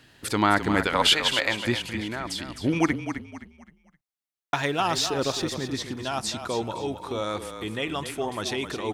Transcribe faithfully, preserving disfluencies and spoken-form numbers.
te maken met racisme en discriminatie. Hoe moet ik... Moet ik, moet ik, moet ik Ja, helaas, uh, racisme en discriminatie komen ook uh, in Nederland voor, maar zeker ook